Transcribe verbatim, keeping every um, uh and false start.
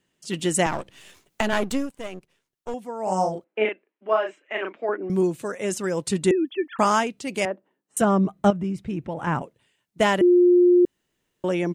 messages out. And I do think overall it was an important move for Israel to do, to try to get some of these people out. That is really important.